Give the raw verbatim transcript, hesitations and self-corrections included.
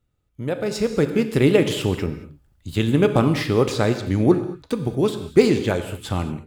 مےٚ پزِہے پٔتمہ ترٛیٚیہ لٹہ سونچُن ییٚلہ نہٕ مےٚ پنن شرٹ سائز میوٗل تہٕ بہٕ گوس بیٚیس جایہ سُہ ژھانڈنہ۔